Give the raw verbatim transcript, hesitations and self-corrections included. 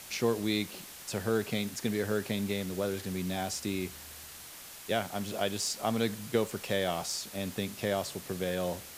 short week. It's a hurricane. It's going to be a hurricane game. The weather's going to be nasty. Yeah, I'm just, I just, I'm going to go for chaos and think chaos will prevail.